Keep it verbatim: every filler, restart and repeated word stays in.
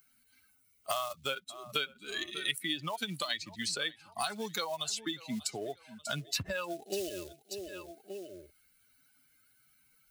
Uh, that, that if he is not indicted, you say, I will go on a speaking tour and tell all.